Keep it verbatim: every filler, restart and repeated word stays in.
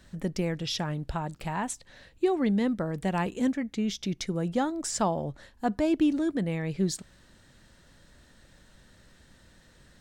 the Dare to Shine podcast, you'll remember that I introduced you to a young soul, a baby luminary whose